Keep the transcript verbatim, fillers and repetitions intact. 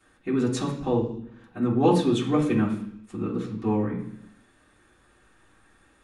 It was a tough pull, and the water was rough enough for the little dory.